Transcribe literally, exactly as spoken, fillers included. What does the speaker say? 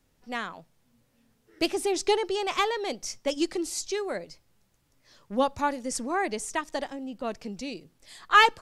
now. Because there's going to be an element that you can steward. What part of this word is stuff that only God can do? I